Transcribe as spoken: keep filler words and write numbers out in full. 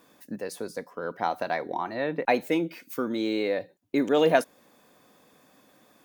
this was the career path that I wanted. I think for me, it really has